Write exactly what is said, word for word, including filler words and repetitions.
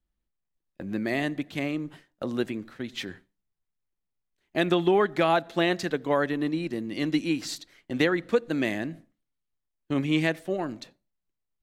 And the man became a living creature. And the Lord God planted a garden in Eden in the east, and there he put the man whom he had formed.